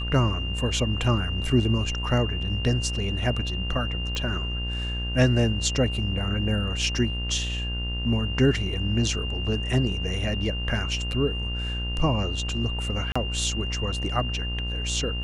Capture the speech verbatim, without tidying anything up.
walked on for some time through the most crowded and densely inhabited part of the town, and then striking down a narrow street, more dirty and miserable than any they had yet passed through, paused to look for the house which was the object of their search.